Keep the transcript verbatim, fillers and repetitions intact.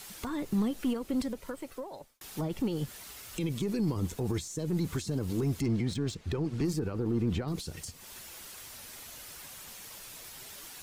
but might be open to the perfect role, like me. In a given month, over seventy percent of LinkedIn users don't visit other leading job sites.